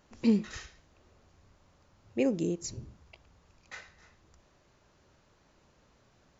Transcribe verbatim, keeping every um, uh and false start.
билл гейтс